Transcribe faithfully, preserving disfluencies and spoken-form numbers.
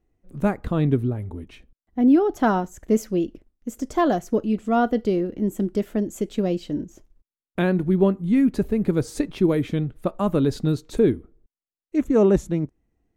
That kind of language. And your task this week is to tell us what you'd rather do in some different situations. And we want you to think of a situation for other listeners too. If you're listening